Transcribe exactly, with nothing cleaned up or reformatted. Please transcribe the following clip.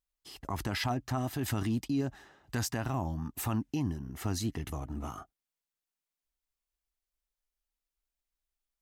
Auf der Schalttafel verriet ihr, dass der Raum von innen versiegelt worden war.